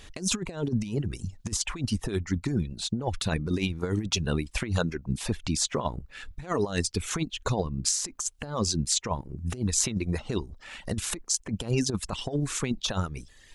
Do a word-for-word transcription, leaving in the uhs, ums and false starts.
As regarded the enemy, this twenty-third Dragoons, not, I believe, originally three hundred fifty strong, paralysed a French column six thousand strong, then ascending the hill, and fixed the gaze of the whole French army.